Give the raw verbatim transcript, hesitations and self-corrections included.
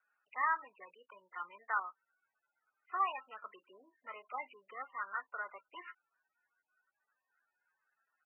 jika menjadi temperamental. Selayaknya kepiting, mereka juga sangat protektif